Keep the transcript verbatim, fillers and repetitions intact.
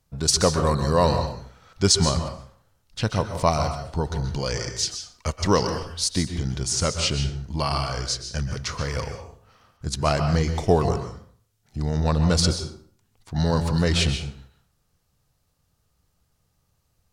discovered on your own. This month, check out Five Broken Blades, a thriller steeped in deception, lies, and betrayal. It's by May Corlin. You won't want to miss it. For more information,